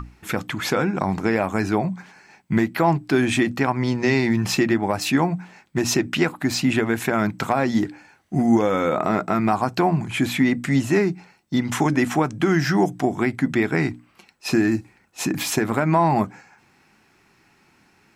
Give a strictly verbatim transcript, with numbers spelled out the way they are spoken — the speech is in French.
faire tout seul, André a raison. Mais quand j'ai terminé une célébration, mais c'est pire que si j'avais fait un trail ou euh, un, un marathon. Je suis épuisé. Il me faut des fois deux jours pour récupérer. C'est, c'est, c'est vraiment...